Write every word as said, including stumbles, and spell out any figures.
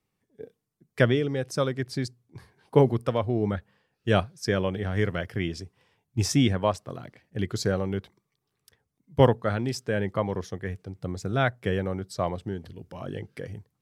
kävi ilmi, että se olikin siis koukuttava huume ja siellä on ihan hirveä kriisi. Niin siihen vastalääke. Eli kun siellä on nyt porukka ihan nistejä, niin Camurus on kehittänyt tämmöisen lääkkeen ja ne on nyt saamassa myyntilupaa jenkkeihin.